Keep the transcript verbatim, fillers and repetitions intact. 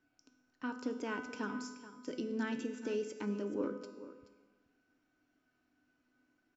After that comes the United States and the world.